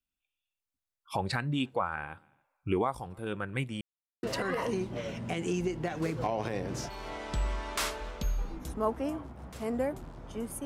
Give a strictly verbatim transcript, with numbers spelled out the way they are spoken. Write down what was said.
ของฉันดีกว่าหรือว่าของเธอมันไม่ดี turkey and eat it that way all hands smoky tender juicy